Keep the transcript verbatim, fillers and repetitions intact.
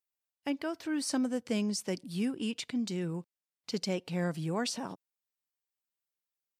and go through some of the things that you each can do to take care of yourself.